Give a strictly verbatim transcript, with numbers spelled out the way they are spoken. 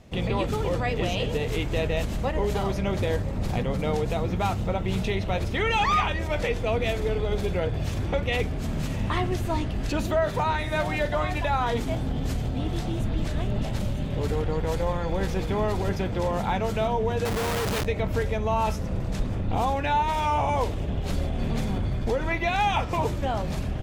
Are you going the right way? A dead end. What oh, there was a note there. I don't know what that was about, but I'm being chased by this dude. Oh my god, he's in my face. Okay, I'm gonna close the door. Okay. I was like... Just verifying that we are going to die. Maybe he's behind us. Door, door, door, door, door. Where's the door? Where's the door? I don't know where the door is. I think I'm freaking lost. Oh no! Where do we go? Oh no.